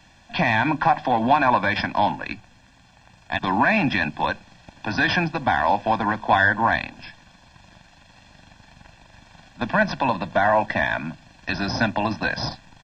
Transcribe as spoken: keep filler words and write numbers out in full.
Cam cut for one elevation only, and the range input positions the barrel for the required range. The principle of the barrel cam is as simple as this.